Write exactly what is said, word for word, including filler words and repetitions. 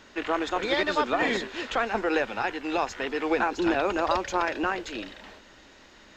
I promise not to forget his advice. Try number eleven. I didn't lost. Maybe it'll win uh, this time. No, no, I'll try nineteen.